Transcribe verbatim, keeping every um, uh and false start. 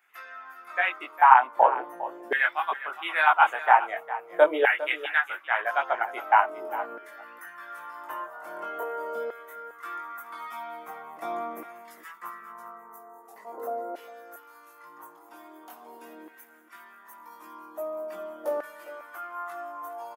ได้ติดตามผลโดยเฉพาะกับคนที่ได้รับอัศจรรย์เนี่ยก็มีหลายเคสที่น่าสนใจแล้วก็กำลังติดตามติดตาม